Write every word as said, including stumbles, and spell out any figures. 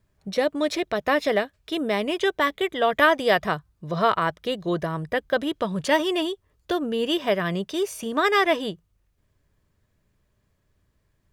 जब मुझे पता चला कि मैंने जो पैकेट लौटा दिया था वह आपके गोदाम तक कभी पहुँचा ही नहीं तो मेरी हैरानी की सीमा न रही।